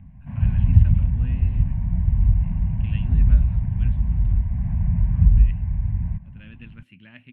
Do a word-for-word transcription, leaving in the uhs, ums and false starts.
a la Lisa para poder eh, que le ayude para recuperar su fortuna. Entonces, a través del reciclaje